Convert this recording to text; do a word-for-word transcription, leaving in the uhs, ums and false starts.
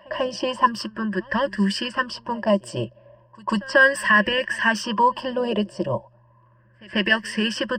한 시 삼십 분부터 두 시 삼십 분까지 구천사백사십오 킬로헤르츠로 새벽 세 시부터